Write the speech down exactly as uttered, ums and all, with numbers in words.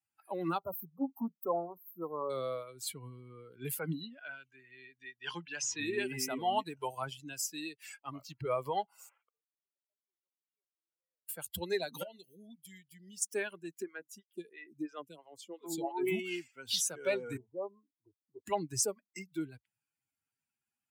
on a passé beaucoup de temps sur, euh, sur euh, les familles, euh, des, des, des rubiacées oui, récemment, oui. des borraginacées un ouais. petit peu avant. Faire tourner la grande roue du, du mystère des thématiques et des interventions de ce oui, rendez-vous qui s'appelle que... des hommes, des plantes, des sommes et de la